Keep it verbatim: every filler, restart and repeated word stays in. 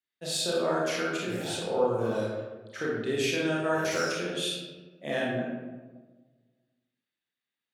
of our churches Yeah. or the tradition of our Yes. churches. And